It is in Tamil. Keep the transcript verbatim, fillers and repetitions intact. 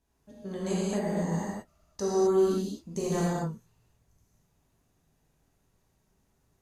நினைப்பன தோழி தினம்.